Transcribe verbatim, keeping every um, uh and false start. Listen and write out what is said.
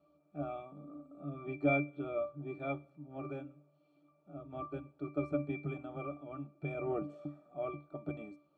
Uh, uh, we got, uh, we have more than uh, more than two thousand people in our own payrolls, all companies.